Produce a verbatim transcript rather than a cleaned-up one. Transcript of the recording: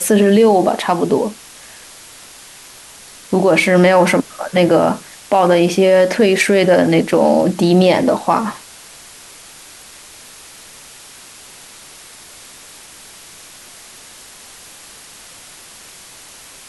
四十六吧，差不多。如果是没有什么那个报的一些退税的那种抵免的话。